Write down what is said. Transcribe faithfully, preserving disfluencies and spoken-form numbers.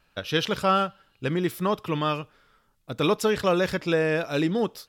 שיש לך למי לפנות, כלומר, אתה לא צריך ללכת לאלימות